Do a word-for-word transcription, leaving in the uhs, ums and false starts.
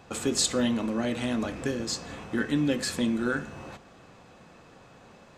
the fifth string on the right hand like this, your index finger